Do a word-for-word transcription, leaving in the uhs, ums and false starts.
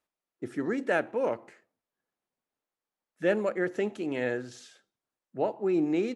if you read that book, then what you're thinking is, what we need